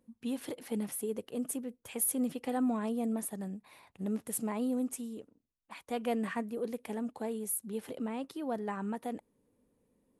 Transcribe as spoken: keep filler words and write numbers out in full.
بيفرق في نفسيتك. انتي بتحسي ان في كلام معين مثلا لما بتسمعيه وانتي محتاجة ان حد يقولك كلام كويس بيفرق معاكي، ولا عامة